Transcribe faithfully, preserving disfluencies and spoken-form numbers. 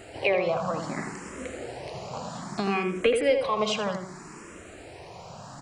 area over here. And basically, calm assurance